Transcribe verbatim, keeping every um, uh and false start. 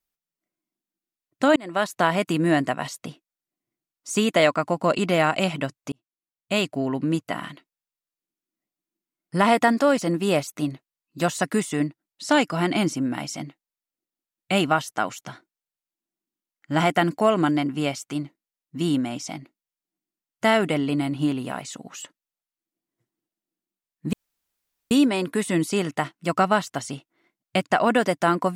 Toinen vastaa heti myöntävästi. Siitä, joka koko ideaa ehdotti, ei kuulu mitään. Lähetän toisen viestin, jossa kysyn, saiko hän ensimmäisen. Ei vastausta. Lähetän kolmannen viestin, viimeisen. Täydellinen hiljaisuus. Viimein kysyn siltä, joka vastasi, että odotetaanko